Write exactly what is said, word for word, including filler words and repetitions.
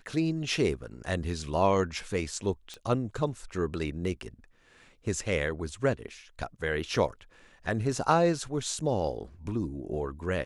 clean-shaven, and his large face looked uncomfortably naked. His hair was reddish, cut very short, and his eyes were small, blue or gray.